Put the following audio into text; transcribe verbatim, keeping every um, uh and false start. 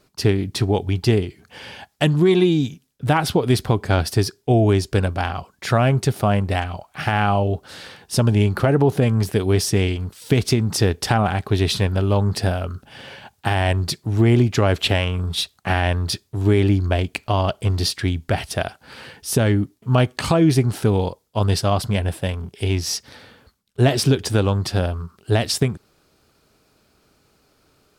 to to what we do. And really, that's what this podcast has always been about, trying to find out how some of the incredible things that we're seeing fit into talent acquisition in the long term and really drive change and really make our industry better. So my closing thought on this Ask Me Anything is, let's look to the long term. Let's think